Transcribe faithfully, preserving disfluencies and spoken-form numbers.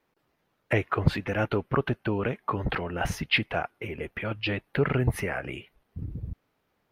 È considerato protettore contro la siccità e le piogge torrenziali.